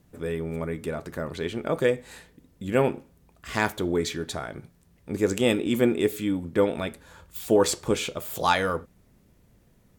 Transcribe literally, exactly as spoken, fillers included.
They want to get out the conversation. Okay, you don't have to waste your time. Because again, even if you don't like force push a flyer,